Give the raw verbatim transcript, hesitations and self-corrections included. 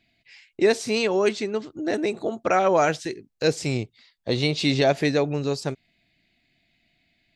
E assim, hoje não, não é nem comprar, eu acho. Assim, a gente já fez alguns orçamentos